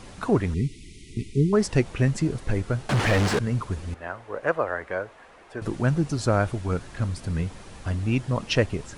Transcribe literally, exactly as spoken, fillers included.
Accordingly, we always take plenty of paper and pens and ink with me now wherever I go, so that when the desire for work comes to me, I need not check it.